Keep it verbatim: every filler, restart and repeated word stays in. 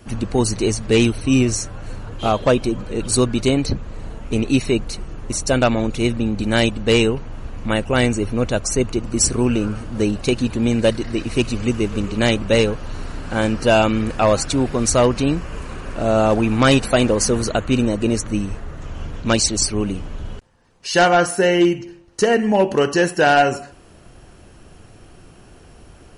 The deposit as bail fees are quite exorbitant. In effect, it's tantamount to have been denied bail. My clients have not accepted this ruling. They take it to mean that they effectively they've been denied bail. And um, I was still consulting. Uh, we might find ourselves appealing against the magistrate's ruling. Shara said ten more protesters